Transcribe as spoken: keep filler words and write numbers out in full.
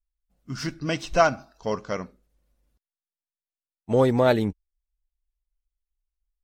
Üşütmekten korkarım. Мой маленький